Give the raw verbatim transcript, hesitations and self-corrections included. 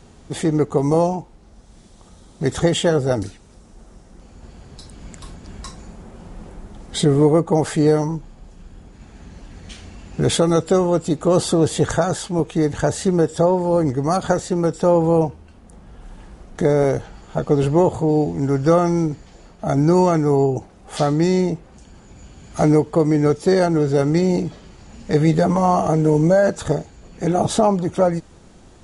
לפי מקומו, mes très chers amis. Je vous reconfirme, לשון הטובו תיקוסו שיחסמו כי אין חסים הטובו, אין גמר חסים הטובו, qu'Hakadosh Baruch Hu nous donne à nous, à nos familles, à nos communautés, à nos amis, évidemment à nos maîtres et l'ensemble du clan.